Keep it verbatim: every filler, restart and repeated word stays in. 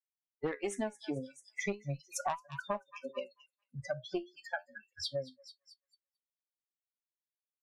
There is no cure. Treatment is often complicated and completely cut out this room.